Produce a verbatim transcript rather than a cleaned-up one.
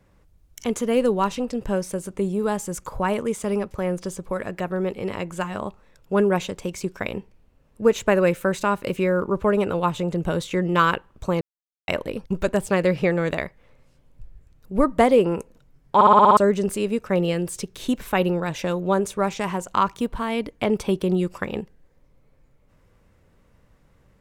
And today, the Washington Post says that the U S is quietly setting up plans to support a government in exile when Russia takes Ukraine. Which, by the way, first off, if you're reporting it in the Washington Post, you're not planning quietly. But that's neither here nor there. We're betting on the urgency of Ukrainians to keep fighting Russia once Russia has occupied and taken Ukraine.